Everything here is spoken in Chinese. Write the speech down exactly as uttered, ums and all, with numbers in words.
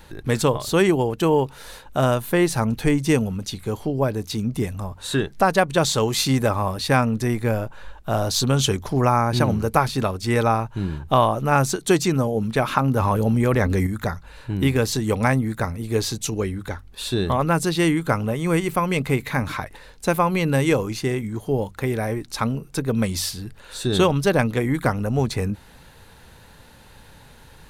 没错，所以我就呃非常推荐我们几个户外的景点哈、哦，是大家比较熟悉的哈、哦，像这个呃石门水库啦，像我们的大溪老街啦，嗯哦、呃，那是最近呢我们叫夯的哈，我们有两个渔港、嗯，一个是永安渔港，一个是竹围渔港，是哦，那这些渔港呢，因为一方面可以看海，再方面呢又有一些渔获可以来尝这个美食，是，所以我们这两个渔港呢目前。